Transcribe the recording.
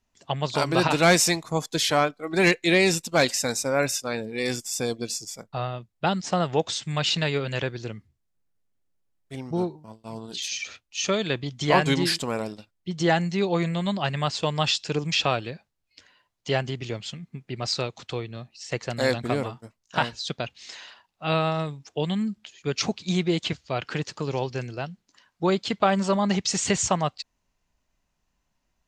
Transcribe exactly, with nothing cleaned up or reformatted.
Ha, bir Amazon'da de The Rising of the Shard. Bir de Erased'ı belki sen seversin aynen. Erased'ı sevebilirsin sen. Aa, ben sana Vox Machina'yı önerebilirim. Bilmiyorum. Bu Vallahi onu hiç. ş- şöyle bir Ama D and D duymuştum herhalde. bir D and D oyununun animasyonlaştırılmış hali. D and D biliyor musun? Bir masa kutu oyunu seksenlerden Evet biliyorum. kalma. biliyorum. Hah, Aynen. süper. Aa, onun böyle çok iyi bir ekip var. Critical Role denilen. Bu ekip aynı zamanda hepsi ses sanatçısı.